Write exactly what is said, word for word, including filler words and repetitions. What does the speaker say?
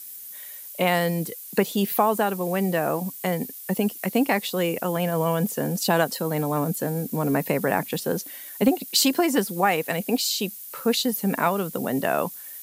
And but he falls out of a window, and I think I think actually Elena Lowenson, shout out to Elena Lowenson, one of my favorite actresses. I think she plays his wife, and I think she pushes him out of the window